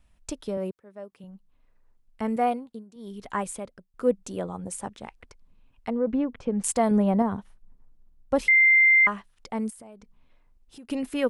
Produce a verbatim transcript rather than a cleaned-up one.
particularly provoking. And then, indeed, I said a good deal on the subject, and rebuked him sternly enough. But he laughed and said, "You can feel